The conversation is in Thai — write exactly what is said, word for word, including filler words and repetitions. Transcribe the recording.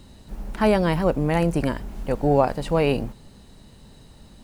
ถ้ายังไงถ้าเกิดมันไม่ได้จริงๆอ่ะเดี๋ยวกูอ่ะจะช่วยเอง